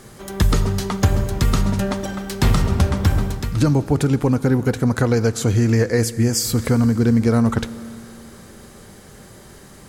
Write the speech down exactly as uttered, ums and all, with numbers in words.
Jambo pote lipo na karibu katika makala ya Kiswahili ya S B S ukiwa na Migode Migerano katika